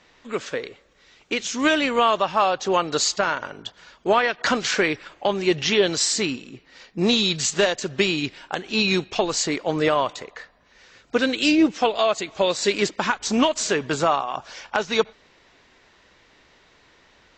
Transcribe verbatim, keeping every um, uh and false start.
It is really rather hard to understand why a country on the Aegean Sea needs there to be an E U policy on the Arctic. But an E U Arctic policy is perhaps not so bizarre as the